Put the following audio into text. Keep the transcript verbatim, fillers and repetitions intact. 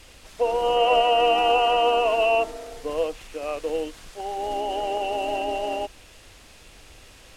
Ah, the shadows fall.